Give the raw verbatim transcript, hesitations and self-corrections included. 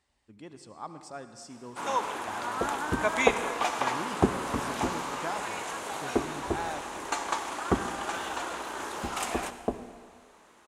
to get it. So I'm excited to see those. No, capito.